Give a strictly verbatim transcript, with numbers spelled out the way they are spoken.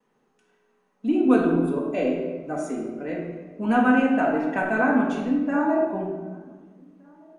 Lingua d'uso è, da sempre, una varietà del catalano occidentale con